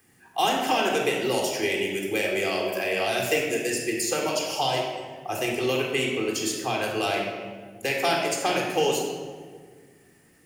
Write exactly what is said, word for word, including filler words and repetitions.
I'm kind of a bit lost, really, with where we are with A I. I think that there's been so much hype. I think a lot of people are just kind of like, they're kind of, it's kind of caused